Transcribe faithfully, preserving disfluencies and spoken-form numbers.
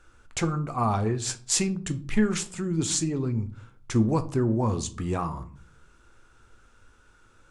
Turned eyes seemed to pierce through the ceiling to what there was beyond.